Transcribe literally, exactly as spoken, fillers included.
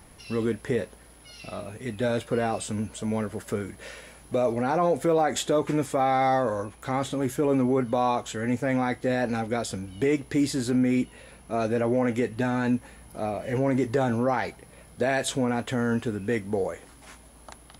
real good pit. Uh, it does put out some, some wonderful food. But when I don't feel like stoking the fire or constantly filling the wood box or anything like that, and I've got some big pieces of meat uh, that I want to get done uh, and want to get done right, that's when I turn to the big boy.